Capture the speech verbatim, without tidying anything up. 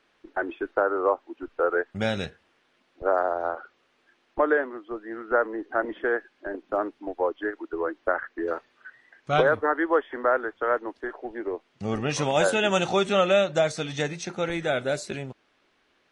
همیشه سر راه وجود داره. بله. و مال امروز و دیروز هم نیست، همیشه انسان مواجه بوده با این سختی‌ها. باید قوی باشیم. بله چقدر نکته خوبی رو. قربون شما آقای سلیمانی. خودتون حالا در سال جدید چه کاری در دست دارین؟